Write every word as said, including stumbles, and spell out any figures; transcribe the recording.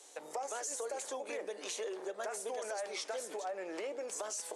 Was, Was soll das ich zugeben, wenn ich der Meinung bin, dass das nicht stimmt? Dass du einen Lebens... Was